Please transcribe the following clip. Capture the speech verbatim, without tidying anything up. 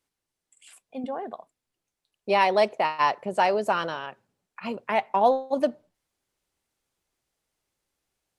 enjoyable. Yeah, I like that because I was on a, I, I all of the